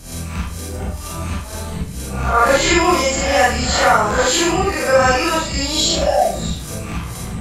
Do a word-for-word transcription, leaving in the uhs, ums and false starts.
А почему я тебе отвечал? Почему ты говорила, что ты не считаешь?